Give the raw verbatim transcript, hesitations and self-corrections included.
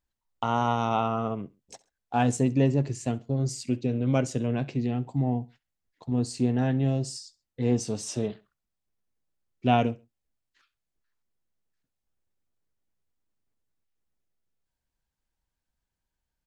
a, a esa iglesia que están construyendo en Barcelona que llevan como, como cien años. Eso sí, claro.